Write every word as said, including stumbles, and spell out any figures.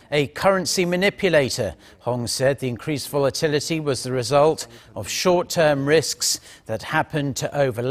A currency manipulator, Hong said the increased volatility was the result of short-term risks that happened to overlap.